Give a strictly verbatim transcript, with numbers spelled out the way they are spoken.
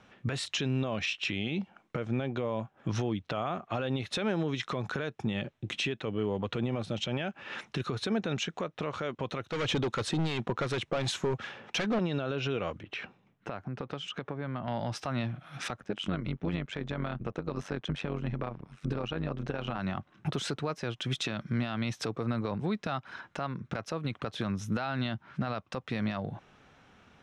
bezczynności pewnego wójta, ale nie chcemy mówić konkretnie, gdzie to było, bo to nie ma znaczenia, tylko chcemy ten przykład trochę potraktować edukacyjnie i pokazać Państwu, czego nie należy robić. Tak, no to troszeczkę powiemy o, o stanie faktycznym i później przejdziemy do tego w zasadzie, czym się różni chyba wdrożenie od wdrażania. Otóż sytuacja rzeczywiście miała miejsce u pewnego wójta. Tam pracownik, pracując zdalnie, na laptopie miał